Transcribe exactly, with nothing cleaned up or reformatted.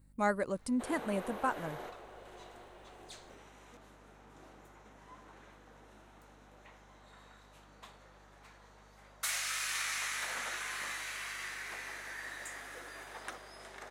Margaret looked intently at the butler.